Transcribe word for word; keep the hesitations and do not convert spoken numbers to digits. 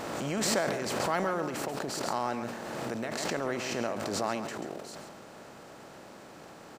U S E T is primarily focused on the next generation of design tools.